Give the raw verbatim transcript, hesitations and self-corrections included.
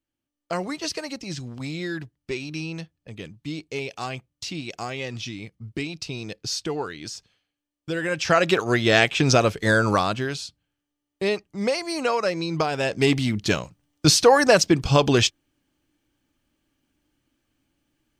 Are we just going to get these weird baiting, again, B A I T I N G, baiting stories that are going to try to get reactions out of Aaron Rodgers? And maybe you know what I mean by that, maybe you don't. The story that's been published